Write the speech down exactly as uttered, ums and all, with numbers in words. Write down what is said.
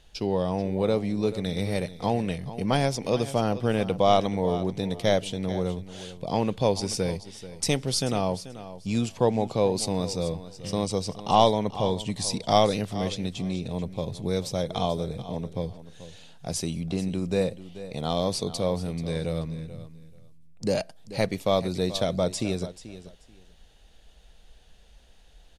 Sure, on whatever you looking at, it had it on there. It might have some other fine print at the bottom or within the caption or whatever, but on the post it say ten percent off, use promo code so-and-so, so-and-so, so all on the post. You can see all the information that you need on the post, website, all of that on the post. I said you didn't do that, and I also told him that um that Happy Father's Day Chopped by T is a